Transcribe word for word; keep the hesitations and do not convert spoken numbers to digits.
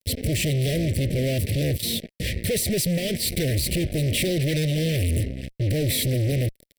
pushing young people off cliffs, Christmas monsters keeping children in line, ghostly women